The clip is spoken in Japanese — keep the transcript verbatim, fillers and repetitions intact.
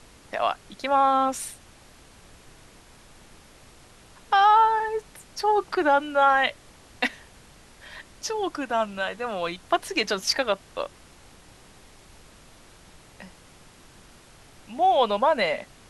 では、行きまーす。あー、超くだんない。超くだんない。でも、一発芸ちょっと近かった。もう飲まねえ。